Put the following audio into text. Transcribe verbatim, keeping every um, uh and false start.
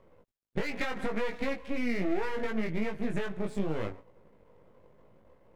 Vem cá para saber o que, que eu e minha amiguinha fizemos para o senhor.